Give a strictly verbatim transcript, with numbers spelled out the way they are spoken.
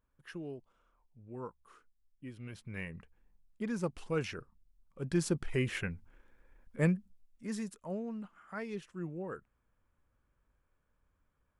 Actual work is misnamed. It is a pleasure, a dissipation, and is its own highest reward.